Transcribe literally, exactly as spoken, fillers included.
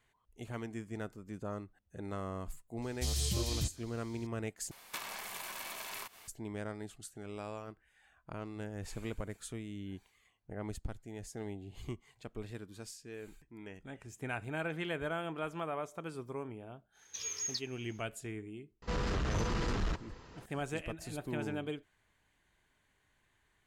είχαμε τη δυνατότητα να βγούμε έξω, να στείλουμε ένα μήνυμα έξι στην ημέρα αν ήσουν στην Ελλάδα, αν σε βλέπαν έξω οι... να κάνεις πάρτι αστυνομική και απλά χαιρετούσας σε... ναι. Στην Αθήνα ρε φίλε, τέραμε πλάσματα πας στα πεζοδρόμια, δεν γίνουν μπάτσε ήδη. Να θυμάσαι μια περίπτωση